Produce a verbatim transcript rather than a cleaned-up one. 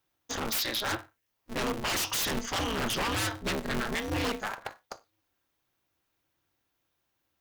francesa, del bosc se'n fa una zona d'entrenament militar.